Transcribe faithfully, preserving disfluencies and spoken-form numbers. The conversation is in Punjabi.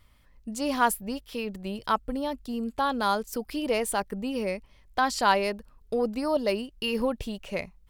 ਜੇ ਹੱਸਦੀ-ਖੇਡਦੀ ਆਪਣੀਆਂ ਕੀਮਤਾਂ ਨਾਲ ਸੁਖੀ ਰਹਿ ਸਕਦੀ ਹੈ, ਤਾਂ ਸ਼ਾਇਦ ਉਹਦਿਓ ਲਈ ਇਹੋ ਠੀਕ ਹੈ.